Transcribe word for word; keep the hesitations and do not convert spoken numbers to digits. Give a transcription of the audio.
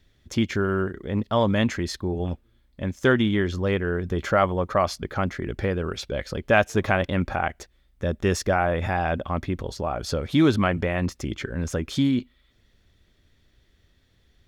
teacher in elementary school, and thirty years later, they travel across the country to pay their respects. Like, that's the kind of impact that this guy had on people's lives. So he was my band teacher. And it's like, he,